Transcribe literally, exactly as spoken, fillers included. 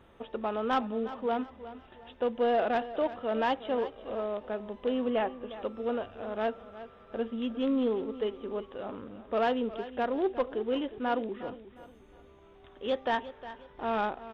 чтобы оно набухло, чтобы росток начал э, как бы появляться, чтобы он раз, разъединил вот эти вот э, половинки скорлупок и вылез наружу. Это э,